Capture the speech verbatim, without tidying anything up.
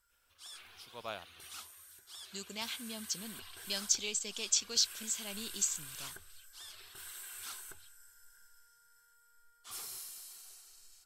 죽어봐야 합니다. 누구나 한 명쯤은 명치를 세게 쥐고 싶은 사람이 있습니다.